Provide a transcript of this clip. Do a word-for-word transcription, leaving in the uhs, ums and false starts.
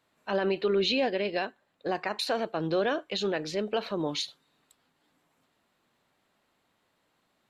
A la mitologia grega, la capsa de Pandora és un exemple famós.